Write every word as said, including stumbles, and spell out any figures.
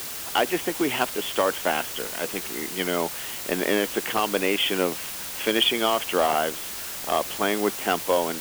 I just think we have to start faster. I think, you know, and, and it's a combination of finishing off drives, uh, playing with tempo, and